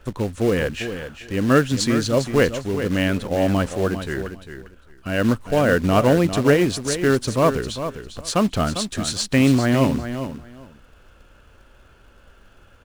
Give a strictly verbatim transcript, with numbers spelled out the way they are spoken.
difficult voyage, the emergencies of which will demand all my fortitude. I am required not only to raise the spirits of others, but sometimes to sustain my own.